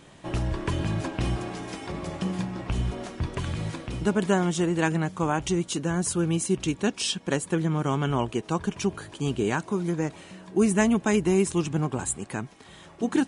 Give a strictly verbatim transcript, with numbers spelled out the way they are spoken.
Dobar dan vam želi Dragana Kovačević. Danas u emisiji Čitač predstavljamo roman Olge Tokarčuk, knjige Jakovljeve, u izdanju Pa ideji Službenog glasnika. Ukratko